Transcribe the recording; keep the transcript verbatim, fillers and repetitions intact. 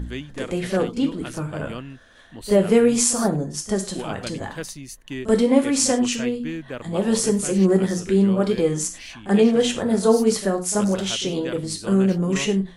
that they felt deeply for her. Their very silence testified to that. But in every century, and ever since England has been what it is, an Englishman has always felt somewhat ashamed of his own emotion